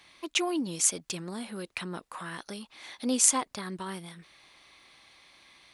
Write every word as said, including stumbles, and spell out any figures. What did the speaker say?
"I join you," said Dimmler, who had come up quietly, and he sat down by them.